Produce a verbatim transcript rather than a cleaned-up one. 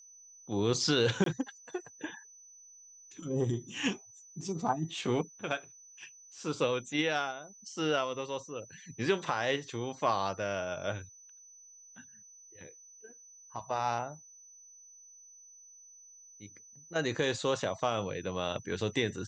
不是，对，是排除，是手机啊，是啊，我都说是，你是用排除法的，也好吧？你那你可以缩小范围的吗？比如说电子